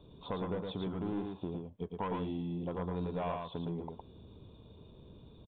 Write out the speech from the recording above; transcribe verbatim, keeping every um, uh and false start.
so che prezzo vedresti e poi la cosa delle tasse lì.